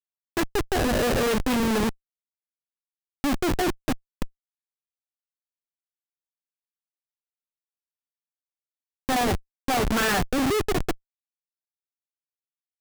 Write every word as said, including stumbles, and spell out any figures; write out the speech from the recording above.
มา